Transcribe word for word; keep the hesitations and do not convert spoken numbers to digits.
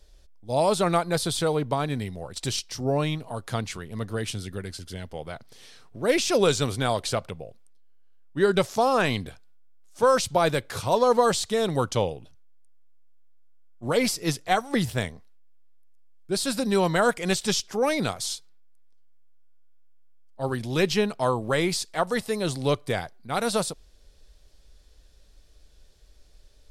Laws are not necessarily binding anymore. It's destroying our country. Immigration is a great example of that. Racialism is now acceptable. We are defined first by the color of our skin, we're told. Race is everything. This is the new America, and it's destroying us. Our religion, our race, everything is looked at, not as us.